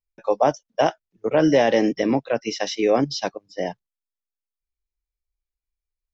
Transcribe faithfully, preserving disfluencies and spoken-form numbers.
helburuetako bat da lurraldearen demokratizazioan sakontzea.